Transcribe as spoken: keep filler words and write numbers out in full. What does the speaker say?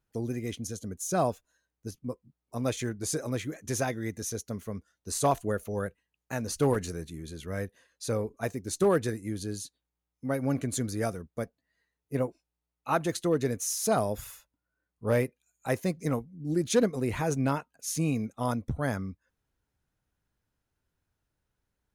the litigation system itself, this, unless you're unless you disaggregate the system from the software for it and the storage that it uses, right? So I think the storage that it uses, right, one consumes the other. But, you know, object storage in itself, right, I think, you know, legitimately has not seen on-prem